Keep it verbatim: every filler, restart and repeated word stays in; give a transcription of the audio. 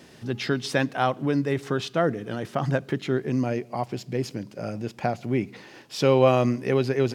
the church sent out when they first started. And I found that picture in my office basement uh, this past week. So um, it was it was